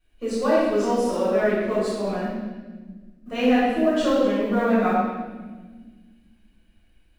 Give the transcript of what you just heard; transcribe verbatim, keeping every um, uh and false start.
His wife was also a very close woman. They had four children growing up.